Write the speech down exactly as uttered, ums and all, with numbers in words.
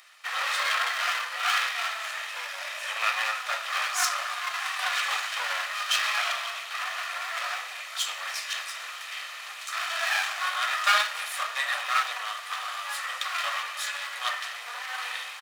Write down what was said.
una realtà diversa, molto vicina alle sue esigenze del tempo. È una realtà che fa bene all'anima, soprattutto alla musica, in quanto